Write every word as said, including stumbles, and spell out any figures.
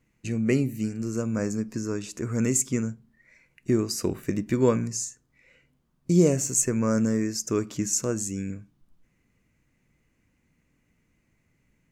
Sejam bem-vindos a mais um episódio de Terror na Esquina. Eu sou o Felipe Gomes e essa semana eu estou aqui sozinho.